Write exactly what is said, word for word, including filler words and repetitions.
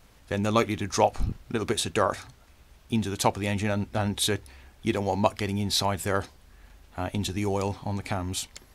then they're likely to drop little bits of dirt into the top of the engine, and, and uh, you don't want muck getting inside there uh, into the oil on the cams.